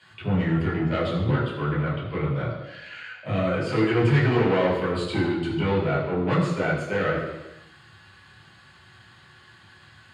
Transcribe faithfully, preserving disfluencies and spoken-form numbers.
twenty or thirty thousand words we're going to have to put in that. Uh, so it'll take a little while for us to, to build that, but once that's there, I